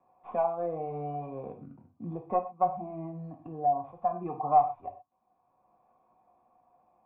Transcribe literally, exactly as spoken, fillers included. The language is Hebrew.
אפשר אה, לתת בהן, לעשותן ביוגרפיה.